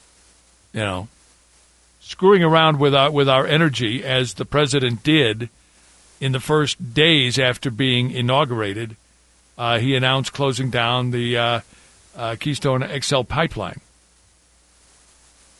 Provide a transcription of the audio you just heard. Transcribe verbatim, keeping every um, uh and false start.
you know, screwing around with our, with our energy as the president did in the first days after being inaugurated. Uh, he announced closing down the uh, uh, Keystone X L pipeline.